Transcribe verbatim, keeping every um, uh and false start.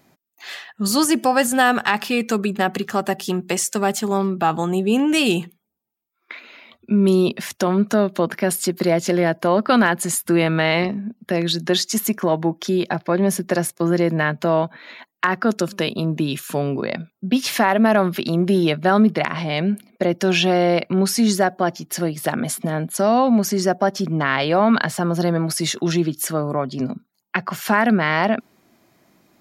Zuzi, povedz nám, aké je to byť napríklad takým pestovateľom bavlny v Indii? My v tomto podcaste, priatelia, toľko nacestujeme, takže držte si klobúky a poďme sa teraz pozrieť na to, ako to v tej Indii funguje. Byť farmárom v Indii je veľmi drahé, pretože musíš zaplatiť svojich zamestnancov, musíš zaplatiť nájom a samozrejme musíš uživiť svoju rodinu. Ako farmár